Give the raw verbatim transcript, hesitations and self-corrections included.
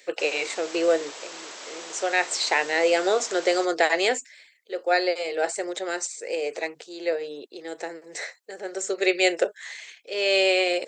porque yo vivo en, en, en zonas llanas, digamos, no tengo montañas, lo cual eh, lo hace mucho más eh, tranquilo y, y no tan no tanto sufrimiento. Eh,